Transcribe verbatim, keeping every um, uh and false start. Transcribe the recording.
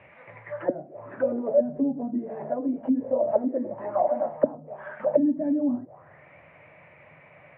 Don't know if you're super big, so we kill so I'm telling you, you know, I'm gonna stop. But anytime you want.